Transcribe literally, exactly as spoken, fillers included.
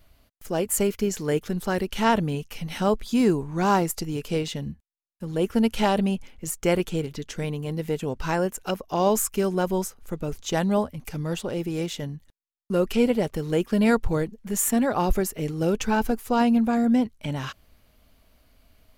FlightSafety's Lakeland Flight Academy can help you rise to the occasion. The Lakeland Academy is dedicated to training individual pilots of all skill levels for both general and commercial aviation. Located at the Lakeland Airport, the center offers a low-traffic flying environment and a